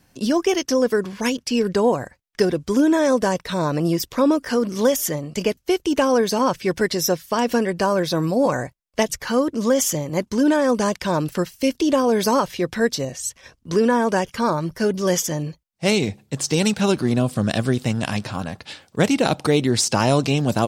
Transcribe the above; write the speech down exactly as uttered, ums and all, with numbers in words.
you'll get it delivered right to your door. Go to Blue Nile dot com and use promo code LISTEN to get fifty dollars off your purchase of five hundred dollars or more. That's code LISTEN at Blue Nile dot com for fifty dollars off your purchase. Blue Nile dot com, code LISTEN. Hey, it's Danny Pellegrino from Everything Iconic. Ready to upgrade your style game without